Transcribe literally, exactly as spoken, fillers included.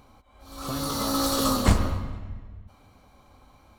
Find